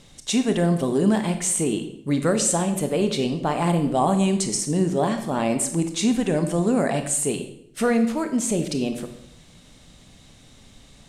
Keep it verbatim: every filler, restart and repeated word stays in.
Juvederm Voluma X C. Reverse signs of aging by adding volume to smooth laugh lines with Juvederm Volure X C. For important safety information.